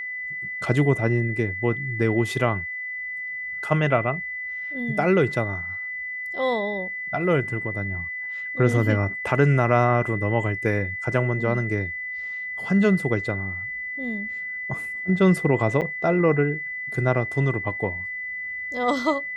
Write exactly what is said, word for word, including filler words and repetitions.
가지고 다니는 게 뭐 내 옷이랑 카메라랑 음. 달러 있잖아. 어, 어. 달러를 들고 다녀. 그래서 음. 내가 다른 나라로 넘어갈 때 가장 먼저 음. 하는 게 환전소가 있잖아. 음. 환전소로 가서 달러를 그 나라 돈으로 바꿔. 어.